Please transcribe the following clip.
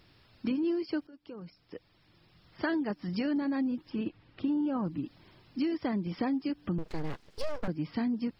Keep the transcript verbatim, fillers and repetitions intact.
離乳食教室さんがつじゅうしちにち金曜日じゅうさんじさんじゅっぷんからじゅうごじさんじゅっ